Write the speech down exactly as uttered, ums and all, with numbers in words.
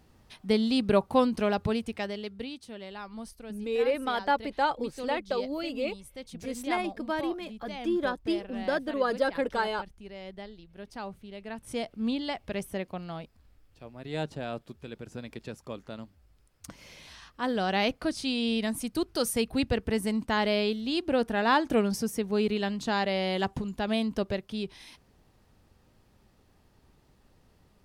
del libro Contro la politica delle briciole, la mostruosità मेरे माता पिता उसलै टऊ होई गे जिसलै इक बारी में अद्धी राती उंदा दरवाजा खड़काया. Dal libro. Ciao File, grazie mille per essere con noi. Ciao Maria, ciao a tutte le persone che ci ascoltano. Allora, eccoci. Innanzitutto sei qui per presentare il libro, tra l'altro non so se vuoi rilanciare l'appuntamento per chi